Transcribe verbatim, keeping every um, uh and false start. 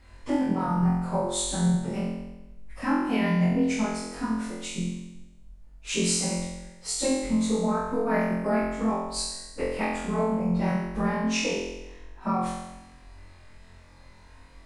The man that cold stone bed. Come here and let me try to comfort you, she said, stooping to wipe away the great drops that kept rolling down the brown cheek. Half